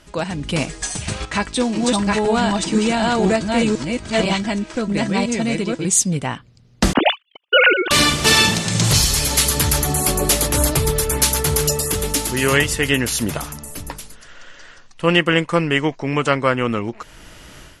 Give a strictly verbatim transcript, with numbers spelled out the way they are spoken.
과 함께 각종 정보와 교양 오락가요의 다양한 프로그램을 전해드리고 있습니다. 브이오에이 세계뉴스입니다. 토니 블링컨 미국 국무장관이 오늘 우크